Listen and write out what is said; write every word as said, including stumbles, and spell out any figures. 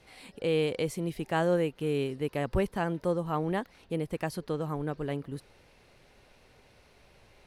eh, el significado de que, de que apuestan todos a una, y en este caso todos a una por la inclusión.